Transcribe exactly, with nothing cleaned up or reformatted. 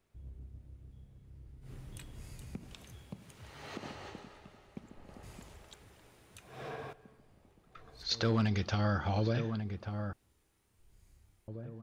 Still in a guitar hallway. Still in a guitar hallway.